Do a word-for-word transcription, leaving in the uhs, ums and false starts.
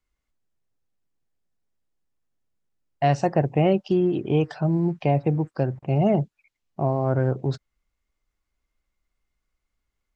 ऐसा करते हैं कि एक हम कैफे बुक करते हैं और उस